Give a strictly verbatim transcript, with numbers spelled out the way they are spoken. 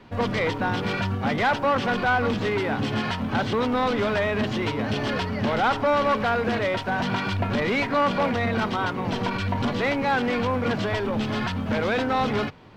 Coqueta, allá por Santa Lucía, a su novio le decía, por apodo Caldereta, le dijo ponme la mano, no tengas ningún recelo, pero el novio